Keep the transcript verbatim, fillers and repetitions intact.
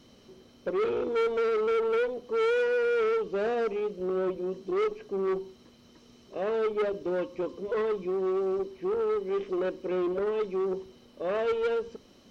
Приймемо маленьку за рідною дочку, а я дочок маю, чужих не приймаю, а я